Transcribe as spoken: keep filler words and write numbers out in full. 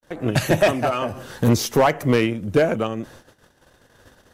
lightning to come down and strike me dead on